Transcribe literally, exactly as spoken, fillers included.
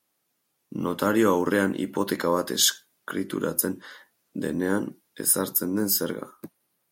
Notario aurrean hipoteka bat eskrituratzen denean ezartzen den zerga.